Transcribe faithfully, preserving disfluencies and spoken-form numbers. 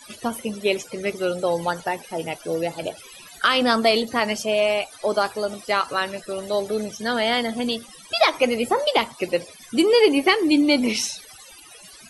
multitasking geliştirmek zorunda olmaktan kaynaklı oluyor hani. Aynı anda elli tane şeye odaklanıp cevap vermek zorunda olduğun için ama yani hani bir dakika dediysem bir dakikadır. Dinle dediysem dinledir.